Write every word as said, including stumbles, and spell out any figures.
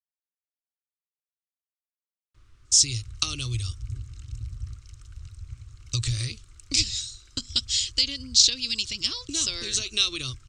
See it. Oh, no, we don't. Okay. They didn't show you anything else? No, or? He was like, no, we don't.